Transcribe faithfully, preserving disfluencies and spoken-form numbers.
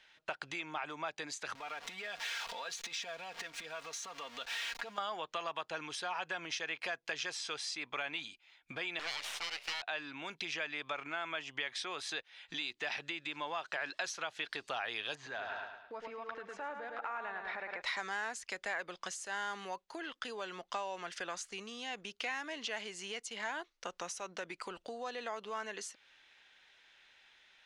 تقديم معلومات استخباراتية واستشارات في هذا الصدد، كما وطلبت المساعدة من شركات تجسس سيبراني بينها الشركة المنتجة لبرنامج بيكسوس لتحديد مواقع الأسرى في قطاع غزة. وفي وقت سابق أعلنت حركة حماس كتائب القسام وكل قوى المقاومة الفلسطينية بكامل جاهزيتها تتصدى بكل قوة للعدوان الإسرائيلي